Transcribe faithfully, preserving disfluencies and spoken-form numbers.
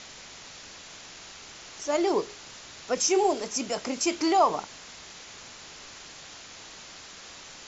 салют почему на тебя кричит лева